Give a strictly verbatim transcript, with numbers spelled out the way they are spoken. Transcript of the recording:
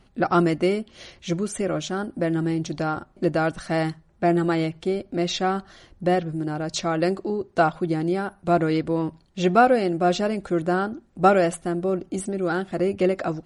لآمده جبو سیروشان برنامه جدا لدارد خه برنامه که مشا بر بمناره چالنگ و داخویانیا باروی بو. جباروین باجارین کردان بارو استانبول، ازمیر و انقره گلک